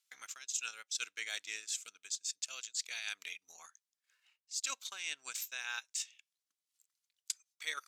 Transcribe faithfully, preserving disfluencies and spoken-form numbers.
My friends, to another episode of Big Ideas from the Business Intelligence Guy. I'm Nate Moore. Still playing with that pair